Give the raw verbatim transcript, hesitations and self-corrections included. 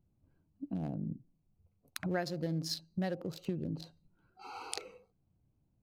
um, residents, medical students?